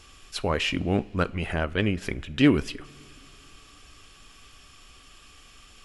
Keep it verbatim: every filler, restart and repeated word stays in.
That's why she won't let me have anything to do with you.